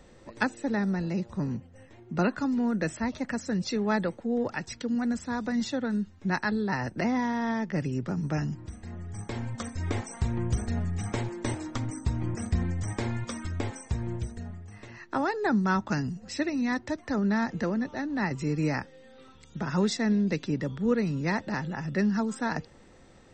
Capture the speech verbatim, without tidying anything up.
Assalamu alaikum. Barkanmu da sake kasancewa da ku a cikin wani sabon shirin na Allah ɗaya gari bamban. A wannan makon, shirin ya tattauna da wani ɗan Najeriya, Bahaushen da ke da burin yaɗa al'adun Hausa a